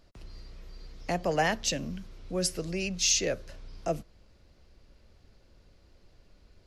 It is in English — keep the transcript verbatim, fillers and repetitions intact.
"Appalachian" was the lead ship of